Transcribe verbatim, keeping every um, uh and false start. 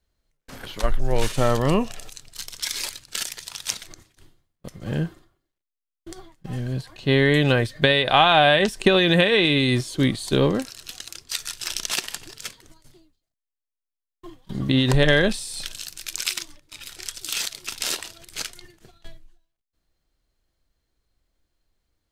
Let's rock and roll, Tyrone. Oh, man. There's Carey, nice Bay Eyes. Killian Hayes, sweet silver. Embiid Harris.